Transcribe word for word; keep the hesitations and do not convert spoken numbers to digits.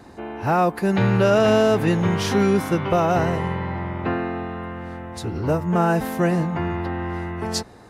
How can love in truth abide? To love my friend, it's